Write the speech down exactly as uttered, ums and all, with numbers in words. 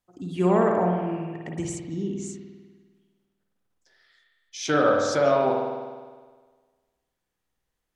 your own dis-ease? Sure. So